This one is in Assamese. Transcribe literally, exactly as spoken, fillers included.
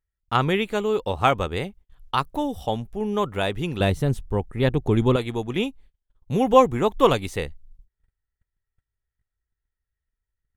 আমেৰিকালৈ অহাৰ বাবে আকৌ সম্পূৰ্ণ ড্ৰাইভিং লাইচেঞ্চ প্ৰক্ৰিয়াটো কৰিব লাগিব বুলি মোৰ বৰ বিৰক্ত লাগিছে।